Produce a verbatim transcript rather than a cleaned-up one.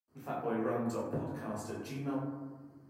fatboyruns dot podcast at gmail.